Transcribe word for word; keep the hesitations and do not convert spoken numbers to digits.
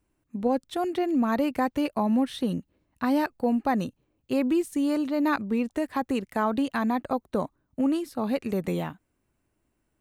ᱵᱚᱪᱪᱚᱱ ᱨᱮᱱ ᱢᱟᱨᱮ ᱜᱟᱛᱮ ᱚᱢᱚᱨ ᱥᱤᱝ ᱟᱭᱟᱜ ᱠᱳᱢᱯᱟᱱᱤ ᱮᱹᱵᱤᱹᱥᱤᱹᱮᱞ ᱨᱮᱱᱟᱜ ᱵᱤᱨᱛᱷᱟᱹ ᱠᱷᱟᱹᱛᱤᱨ ᱠᱟᱹᱣᱰᱤ ᱟᱱᱟᱴ ᱚᱠᱛᱚ ᱩᱱᱤᱭ ᱥᱚᱦᱮᱫ ᱞᱮᱫᱮᱭᱟ ᱾